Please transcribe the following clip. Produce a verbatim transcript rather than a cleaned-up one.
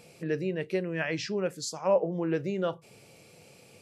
الذين كانوا يعيشون في الصحراء هم الذين